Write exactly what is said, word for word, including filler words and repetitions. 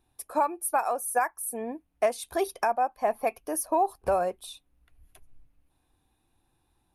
Kommt zwar aus Sachsen, er spricht aber perfektes Hochdeutsch.